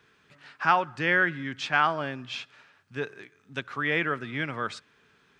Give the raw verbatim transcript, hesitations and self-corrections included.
How dare you challenge the, the creator of the universe?